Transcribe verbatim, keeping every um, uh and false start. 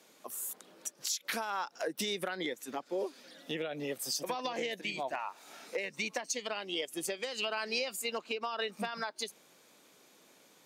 Çka ti i vran njerëzit apo? I vran njerëzit. Vallahi e dita. E dita që vran njerëzit, se veç vran njerëzit nuk i marrin femna që